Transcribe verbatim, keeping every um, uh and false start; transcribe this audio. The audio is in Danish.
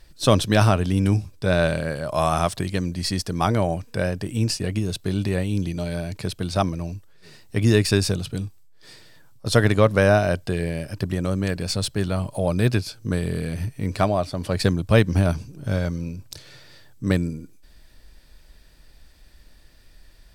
Sådan som jeg har det lige nu, der, og har haft det igennem de sidste mange år, der det eneste, jeg gider at spille, det er egentlig, når jeg kan spille sammen med nogen. Jeg gider ikke sidde selv og spille. Og så kan det godt være, at, at det bliver noget med, at jeg så spiller over nettet med en kammerat, som for eksempel Preben her. Øhm, men